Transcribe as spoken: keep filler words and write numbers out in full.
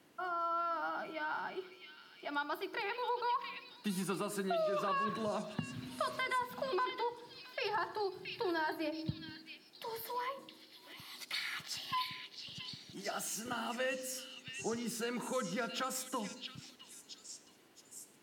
Ajaj, ja mám asi trému, Hugo. Ty si sa zase niekde zabudla. To teda skúmam tu. Fíha, tu, tu nás je. Tu sú aj skáči. Jasná vec. Oni sem chodia často.